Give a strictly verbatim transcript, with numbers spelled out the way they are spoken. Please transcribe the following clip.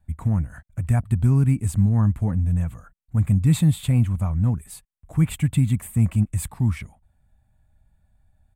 Corner, adaptability is more important than ever. When conditions change without notice, quick strategic thinking is crucial.